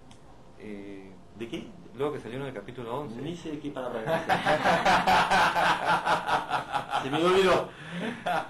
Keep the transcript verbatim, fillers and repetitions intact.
Eh, ¿De qué? Luego que salió en el capítulo once. Ni sé de qué palabra. Se me olvidó.